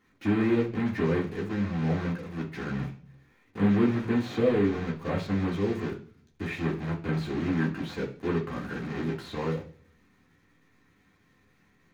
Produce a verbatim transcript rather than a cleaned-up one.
Juliet enjoyed every moment of the journey, and would have been sorry when the crossing was over, if she had not been so eager to set foot upon her native soil.